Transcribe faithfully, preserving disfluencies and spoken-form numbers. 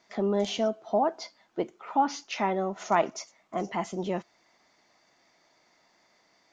commercial port with cross-channel freight and passenger.